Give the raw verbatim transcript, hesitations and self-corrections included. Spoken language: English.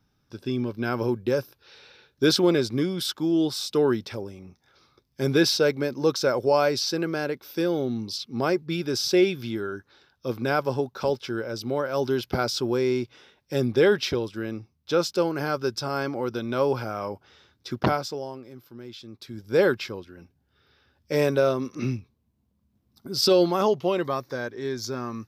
the theme of Navajo death. This one is New School Storytelling. And this segment looks at why cinematic films might be the savior of Navajo culture as more elders pass away and their children just don't have the time or the know-how to pass along information to their children. And um, so my whole point about that is um,